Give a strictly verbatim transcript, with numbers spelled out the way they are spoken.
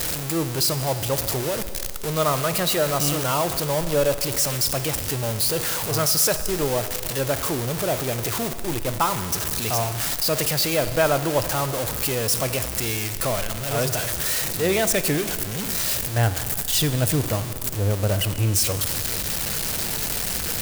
en gubbe som har blått hår. Och någon annan kanske gör en astronaut och någon gör ett liksom spagettimonster. Och sen så sätter ju då redaktionen på det här programmet ihop olika band. Liksom. Ja. Så att det kanske är Bella Blåtand och eh, Spaghetti-kören. Eller ja, där. Det är ganska kul. Mm. Men tjugo fjorton, jag jobbar där som inslag.